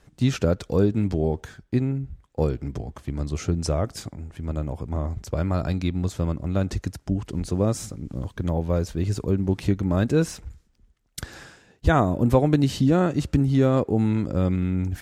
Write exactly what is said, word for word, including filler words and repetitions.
die Stadt Oldenburg in Oldenburg, wie man so schön sagt und wie man dann auch immer zweimal eingeben muss, wenn man Online-Tickets bucht und sowas, dann auch genau weiß, welches Oldenburg hier gemeint ist. Ja, und warum bin ich hier? Ich bin hier, um ähm,